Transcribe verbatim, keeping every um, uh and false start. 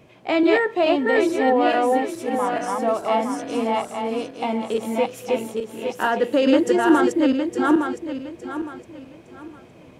And you're paying this for six months, so and it's and it's sixty. Uh, the payment is monthly payment, monthly payment, monthly payment.